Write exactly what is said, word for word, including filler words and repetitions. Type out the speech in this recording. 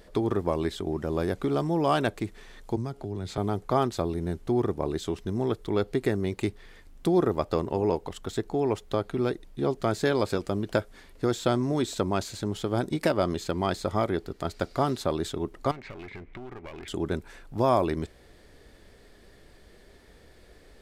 turvallisuudella. Ja kyllä mulla ainakin, kun mä kuulen sanan kansallinen turvallisuus, niin mulle tulee pikemminkin turvaton olo, koska se kuulostaa kyllä joltain sellaiselta, mitä joissain muissa maissa, semmoisissa vähän ikävämmissä maissa harjoitetaan sitä kansallisuuden, kansallisen turvallisuuden vaalimista.